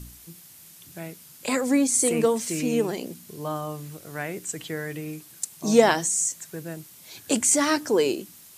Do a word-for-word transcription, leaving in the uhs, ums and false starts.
Right. Every single Safety, feeling. Love, right? Security. Yes. It's within. Exactly.